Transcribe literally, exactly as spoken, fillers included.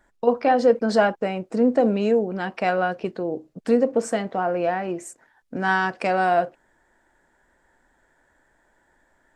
Porque a gente não já tem trinta mil naquela que tu, trinta por cento aliás, naquela